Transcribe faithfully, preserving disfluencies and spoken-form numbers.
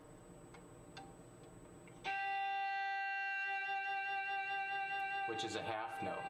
which is a half note.